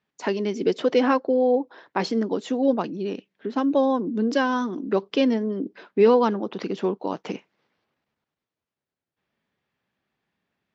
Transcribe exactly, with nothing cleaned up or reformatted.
자기네 집에 초대하고 맛있는 거 주고 막 이래. 그래서 한번 문장 몇 개는 외워가는 것도 되게 좋을 것 같아.